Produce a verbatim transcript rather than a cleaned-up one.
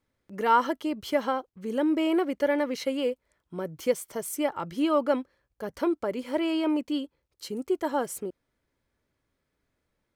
ग्राहकेभ्यः विलम्बेन वितरणविषये मध्यस्थस्य अभियोगं कथं परिहरेयम् इति चिन्तितः अस्मि।